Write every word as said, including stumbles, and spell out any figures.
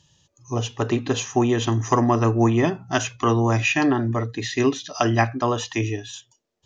Les petites fulles en forma d'agulla es produeixen en verticils al llarg de les tiges.